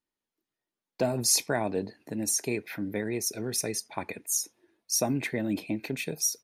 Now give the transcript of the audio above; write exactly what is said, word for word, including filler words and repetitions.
Doves sprouted, then escaped from various oversized pockets, some trailing handkerchiefs